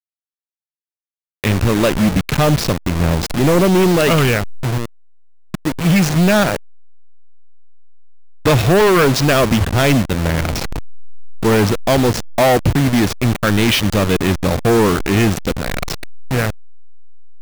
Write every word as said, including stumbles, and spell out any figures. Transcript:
and to let you become something else. You know what I mean? Like, oh yeah. He's not. The horror is now behind the mask, whereas almost all previous incarnations of it is the horror is the mask. Yeah.